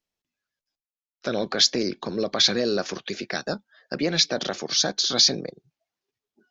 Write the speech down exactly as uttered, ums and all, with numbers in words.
Tant el castell com la passarel·la fortificada havien estat reforçats recentment.